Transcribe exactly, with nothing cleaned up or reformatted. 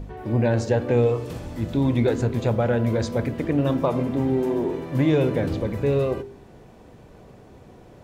Penggunaan senjata itu juga satu cabaran juga sebab kita kena nampak benda tu real kan, sebab kita